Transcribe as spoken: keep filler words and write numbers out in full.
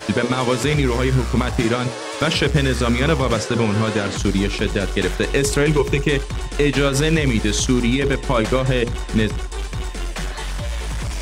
به مغازه نیروهای حکومت ایران و شبه نظامیان وابسته به اونها در سوریه شدت گرفته. اسرائیل گفته که اجازه نمیده سوریه به پایگاه نظامی